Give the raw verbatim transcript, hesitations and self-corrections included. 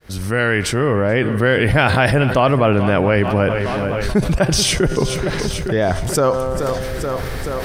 It's very true, right? Very. Yeah, I hadn't thought about it in that way, but that's true. Yeah. So, so, so, so.